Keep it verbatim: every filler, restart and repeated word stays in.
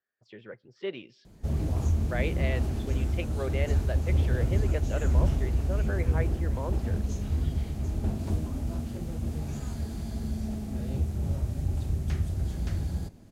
monsters wrecking cities, right? And when you take Rodan into that picture, him against other monsters, he's not a very high tier monster.